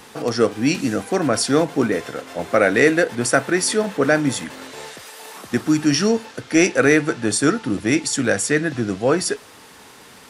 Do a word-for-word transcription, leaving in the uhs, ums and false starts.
aujourd'hui une formation pour lettres, en parallèle de sa pression pour la musique. Depuis toujours, Kay rêve de se retrouver sur la scène de The Voice